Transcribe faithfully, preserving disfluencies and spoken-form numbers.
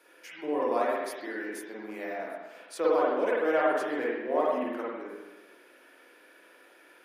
more life experience than we have. So, like, what a great opportunity. They want you to come to